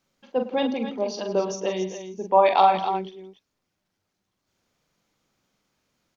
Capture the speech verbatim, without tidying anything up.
The printing press in those days, the boy argued.